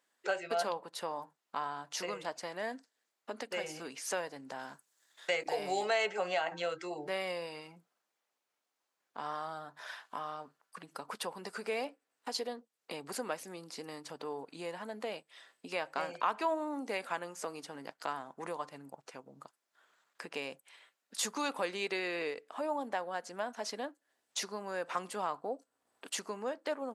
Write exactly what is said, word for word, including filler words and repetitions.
그렇죠, 그렇죠. 아, 죽음 네. 자체는 선택할 네. 수 있어야 된다. 네, 꼭 네. 몸의 병이 아니어도. 네. 아, 아, 그러니까 그렇죠. 근데 그게 사실은 예, 무슨 말씀인지는 저도 이해를 하는데 이게 약간 네. 악용될 가능성이 저는 약간 우려가 되는 것 같아요, 뭔가. 그게 죽을 권리를 허용한다고 하지만 사실은 죽음을 방조하고 또 죽음을 때로는